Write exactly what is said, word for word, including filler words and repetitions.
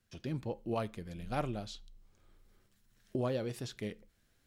mucho tiempo, o hay que delegarlas, o hay a veces que